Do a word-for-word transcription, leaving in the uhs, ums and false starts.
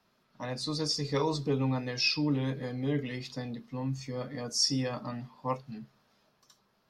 Eine zusätzliche Ausbildung an der Schule ermöglicht ein Diplom für Erzieher an Horten.